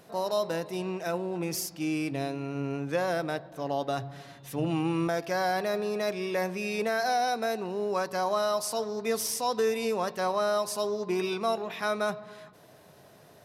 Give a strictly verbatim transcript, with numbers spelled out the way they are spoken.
قربة أو مسكينا ذا متربة ثم كان من الذين آمنوا وتواصوا بالصبر وتواصوا بالمرحمة